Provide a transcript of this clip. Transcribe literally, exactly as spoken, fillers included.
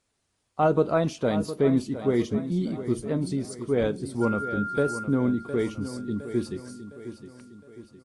Albert Einstein's Albert famous Einstein's equation famous E equals mc squared is one of the best-known equations in physics.